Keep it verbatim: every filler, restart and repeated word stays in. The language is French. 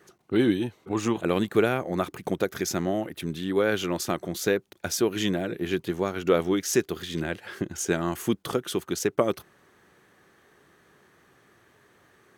Oui, oui, bonjour. Alors Nicolas, on a repris contact récemment et tu me dis, ouais, j'ai lancé un concept assez original et j'ai été voir et je dois avouer que c'est original. C'est un food truck, sauf que c'est pas un truc.